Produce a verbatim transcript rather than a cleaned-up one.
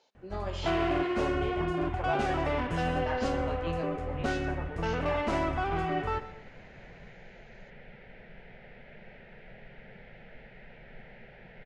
No així Rita Obrera, que va presentar-se a la Lliga Comunista Revolucionària.